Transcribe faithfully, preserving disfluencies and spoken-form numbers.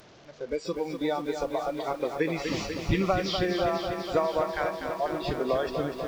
Verbesserungen. Wir haben jetzt aber angebracht, dass wenigstens Hinweisschilder, Sauberkeit, ordentliche Beleuchtung